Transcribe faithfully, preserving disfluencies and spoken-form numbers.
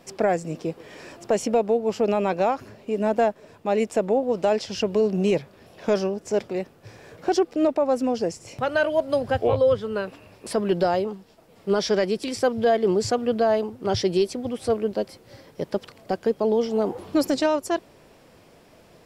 Праздники. Спасибо Богу, что на ногах, и надо молиться Богу дальше, чтобы был мир. Хожу в церкви. Хожу, но по возможности. По-народному, как О. положено. Соблюдаем. Наши родители соблюдали, мы соблюдаем. Наши дети будут соблюдать. Это так и положено. Ну, сначала в церковь.